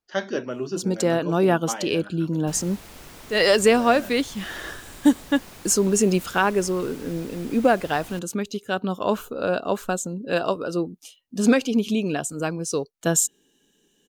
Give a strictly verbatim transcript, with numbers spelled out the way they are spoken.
das mit der Neujahresdiät liegen lassen. Äh, Sehr häufig ist so ein bisschen die Frage so im, im Übergreifenden, das möchte ich gerade noch auf, äh, auffassen, äh, auf, also das möchte ich nicht liegen lassen, sagen wir es so, dass